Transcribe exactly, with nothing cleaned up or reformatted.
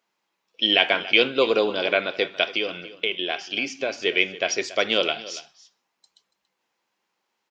La canción logró una gran aceptación en las listas de ventas españolas.